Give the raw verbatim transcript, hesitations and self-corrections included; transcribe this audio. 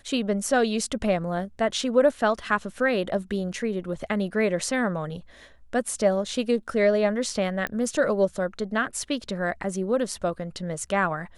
She'd been so used to Pamela that she would have felt half afraid of being treated with any greater ceremony, but still she could clearly understand that Mister Oglethorpe did not speak to her as he would have spoken to Miss Gower.